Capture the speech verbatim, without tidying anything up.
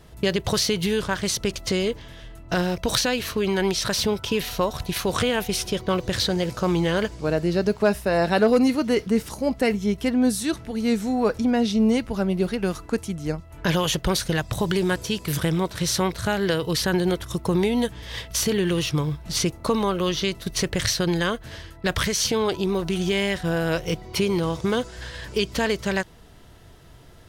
Il y a des procédures à respecter. Euh, pour ça, il faut une administration qui est forte. Il faut réinvestir dans le personnel communal. Voilà déjà de quoi faire. Alors au niveau des, des frontaliers, quelles mesures pourriez-vous imaginer pour améliorer leur quotidien ? Alors je pense que la problématique vraiment très centrale au sein de notre commune, c'est le logement. C'est comment loger toutes ces personnes-là. La pression immobilière euh, est énorme. Étal est à la